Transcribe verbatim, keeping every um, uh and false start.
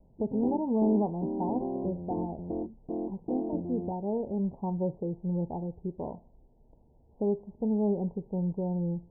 The thing that I'm learning about myself is that I think I'd be better in conversation with other people. So it's just been a really interesting journey